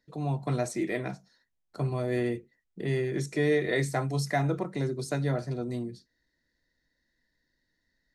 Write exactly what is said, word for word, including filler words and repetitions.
como con las sirenas, como de, eh, es que están buscando porque les gusta llevarse los niños.